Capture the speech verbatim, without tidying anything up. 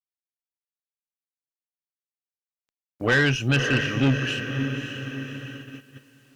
Where's Missus Luke's?